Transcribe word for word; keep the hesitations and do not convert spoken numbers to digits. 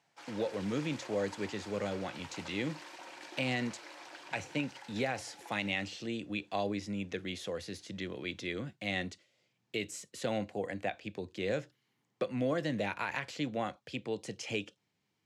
what we're moving towards, which is what do I want you to do? And I think, yes, financially, we always need the resources to do what we do. And it's so important that people give. But more than that, I actually want people to take